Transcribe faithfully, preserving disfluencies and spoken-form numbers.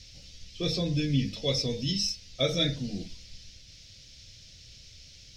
soixante-deux mille trois cent dix Azincourt